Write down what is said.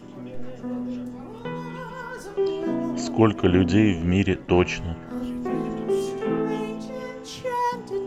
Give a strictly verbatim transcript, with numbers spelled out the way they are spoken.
сколько людей в мире точно